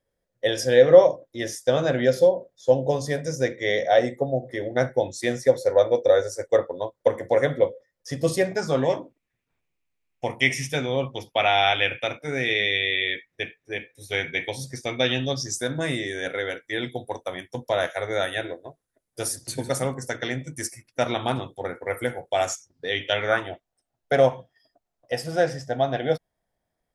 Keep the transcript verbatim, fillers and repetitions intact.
El cerebro y el sistema nervioso son conscientes de que hay como que una conciencia observando a través de ese cuerpo, ¿no? Porque, por ejemplo, si tú sientes dolor, ¿por qué existe el dolor? Pues para alertarte de, de, de, pues, de- de cosas que están dañando al sistema y de revertir el comportamiento para dejar de dañarlo, ¿no? Entonces, si tú Sí, sí, tocas sí. algo que está caliente, tienes que quitar la mano por el reflejo para s- evitar el daño. Pero eso es del sistema nervioso.